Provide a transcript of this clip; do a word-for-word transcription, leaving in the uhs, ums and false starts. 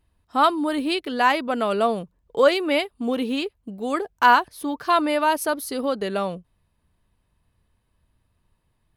हम मुरहीक लाइ बनौलहुँ, ओहिमे मुरही, गुड़ आ सूखा मेवा सब सेहो देलहुँ।